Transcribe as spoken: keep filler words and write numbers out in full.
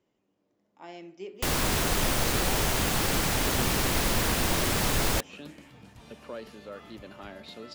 I am deeply the prices are even higher. So